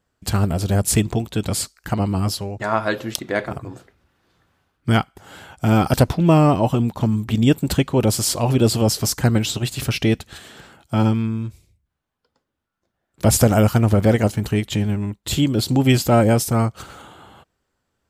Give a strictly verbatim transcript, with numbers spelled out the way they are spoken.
getan. Also der hat zehn Punkte, das kann man mal so. Ja, halt durch die Bergankunft. Ja. Äh, Atapuma auch im kombinierten Trikot, das ist auch wieder sowas, was kein Mensch so richtig versteht. Ähm, was dann Alejandro Valverde gerade für ihn trägt. Im Team ist Movistar Erster.